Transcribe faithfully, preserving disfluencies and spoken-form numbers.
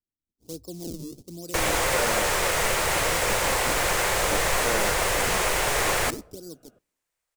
Fue como este moreno. Pero lo que